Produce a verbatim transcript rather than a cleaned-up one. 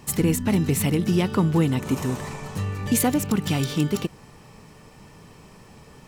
Estrés para empezar el día con buena actitud. ¿Y sabes por qué hay gente que